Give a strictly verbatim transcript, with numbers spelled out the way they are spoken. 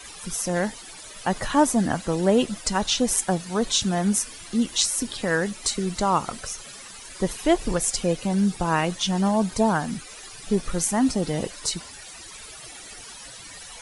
officer, a cousin of the late Duchess of Richmond's, each secured two dogs. The fifth was taken by General Dunn, who presented it to